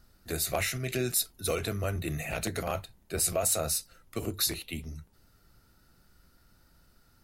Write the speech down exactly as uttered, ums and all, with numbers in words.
des Waschmittels sollte man den Härtegrad des Wassers berücksichtigen.